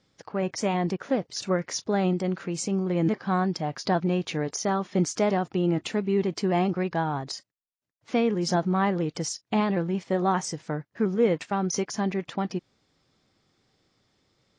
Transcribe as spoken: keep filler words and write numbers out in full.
Quakes and eclipses were explained increasingly in the context of nature itself instead of being attributed to angry gods. Thales of Miletus, an early philosopher who lived from six hundred twenty